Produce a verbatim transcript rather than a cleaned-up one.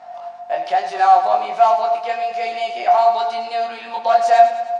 الكنز الأعظم إفاضتك من كينك إحاضة النور المطلسم